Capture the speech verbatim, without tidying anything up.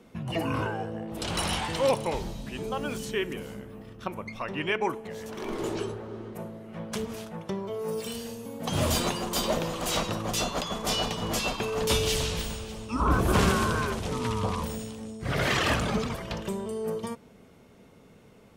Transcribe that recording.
오호, 빛나는 셈이네. 한번 확인해 볼게.